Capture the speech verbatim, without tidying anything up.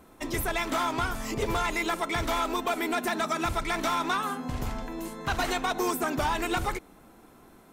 Ngisale ngoma imali lapha kula ngoma uba mina othanda lapha kula ngoma abanye babuza ngibani lapha